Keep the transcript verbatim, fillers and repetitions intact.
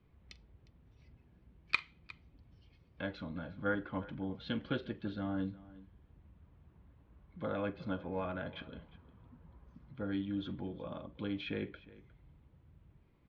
Excellent knife, very comfortable, simplistic design, but I like this knife a lot actually. Very usable uh, blade shape.